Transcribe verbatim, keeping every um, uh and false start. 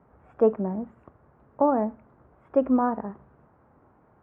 stigmas, or stigmata.